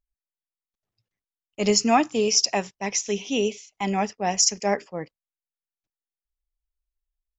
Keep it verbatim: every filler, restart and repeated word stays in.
It is north-east of Bexleyheath and north-west of Dartford.